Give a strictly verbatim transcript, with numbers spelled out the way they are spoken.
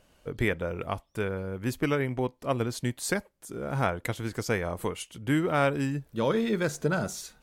Peder, att eh, vi spelar in på ett alldeles nytt sätt här, kanske vi ska säga först. Du är i... Jag är i Västernäs.